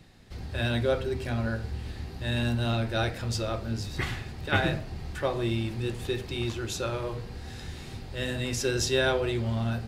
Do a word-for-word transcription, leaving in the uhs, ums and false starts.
And I go up to the counter, and a guy comes up, and this guy probably mid fifties or so, and he says, "Yeah, what do you want?"